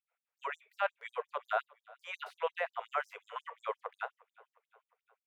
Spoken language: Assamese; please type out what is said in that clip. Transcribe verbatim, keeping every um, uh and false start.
অহিংসাত ব্যৰ্থতা কি আচলতে আমাৰ জীৱনৰ ব্যৰ্থতা?